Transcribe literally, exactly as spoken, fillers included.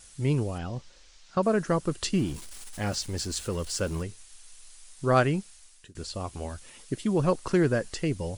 Meanwhile, how about a drop of tea? Asked Missus Phillips suddenly. Roddy, to the sophomore, if you will help clear that table,